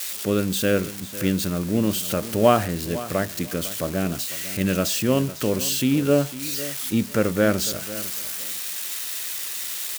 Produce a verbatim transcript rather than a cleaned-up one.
Pueden ser, piensan algunos, tatuajes de prácticas paganas. Generación torcida y perversa.